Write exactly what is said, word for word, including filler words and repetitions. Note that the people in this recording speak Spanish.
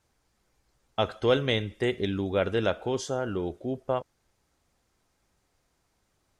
Actualmente el lugar de la cosa lo ocupa